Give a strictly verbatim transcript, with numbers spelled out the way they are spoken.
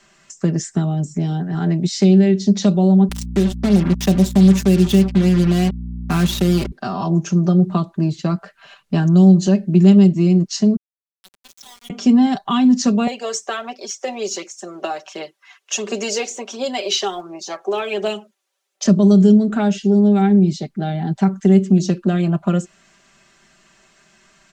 İster istemez yani. Hani bir şeyler için çabalamak istiyorsun ama bu çaba sonuç verecek mi? Yine her şey avucunda mı patlayacak? Yani ne olacak bilemediğin için yine aynı çabayı göstermek istemeyeceksin belki. Çünkü diyeceksin ki yine işe almayacaklar ya da çabaladığımın karşılığını vermeyecekler, yani takdir etmeyecekler, yine parası